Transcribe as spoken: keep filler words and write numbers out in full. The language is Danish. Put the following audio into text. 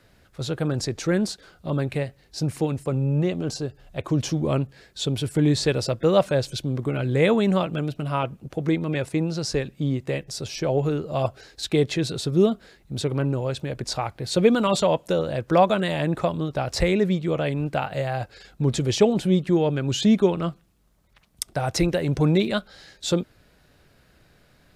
For så kan man se trends, og man kan sådan få en fornemmelse af kulturen, som selvfølgelig sætter sig bedre fast, hvis man begynder at lave indhold, men hvis man har problemer med at finde sig selv i dans og sjovhed og sketches osv., så kan man nøjes med at betragte. Så vil man også opdage, at bloggerne er ankommet, der er talevideoer derinde, der er motivationsvideoer med musik under, der er ting, der imponerer, som